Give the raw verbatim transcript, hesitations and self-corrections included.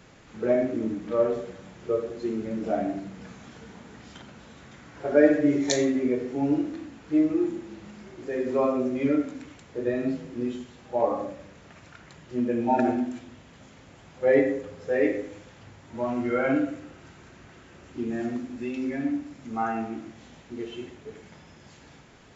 Brand-Trust-Enzymes. Habit di Heiligefun Him they draw near against this form. In the moment, wait, say, von Yuan, in einem Dingen, meine Geschichte.